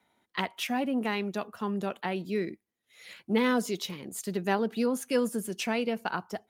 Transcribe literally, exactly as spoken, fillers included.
at trading game dot com dot a u. Now's your chance to develop your skills as a trader for up to